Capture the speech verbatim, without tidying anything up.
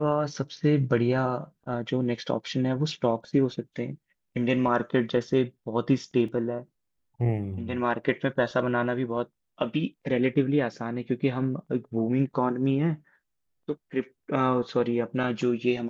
अ, सबसे बढ़िया अ, जो नेक्स्ट ऑप्शन है वो स्टॉक्स ही हो सकते हैं। इंडियन मार्केट जैसे बहुत ही स्टेबल है। इंडियन हम्म। मार्केट में पैसा बनाना भी बहुत अभी रिलेटिवली आसान है क्योंकि हम एक बूमिंग इकॉनमी है। तो क्रिप्ट सॉरी अपना जो ये हमारा